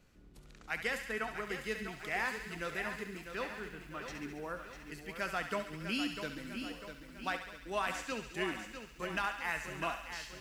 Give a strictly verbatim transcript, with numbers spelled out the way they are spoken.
I guess they don't really give me gas, you know, they don't give me filters as much anymore, is because I don't need them anymore. Like, well, I still do, but not as much.